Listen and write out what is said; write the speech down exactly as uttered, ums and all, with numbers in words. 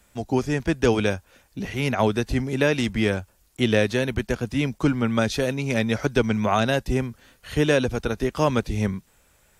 مكوثين في الدولة لحين عودتهم إلى ليبيا، إلى جانب تقديم كل من ما شأنه أن يحد من معاناتهم خلال فترة إقامتهم.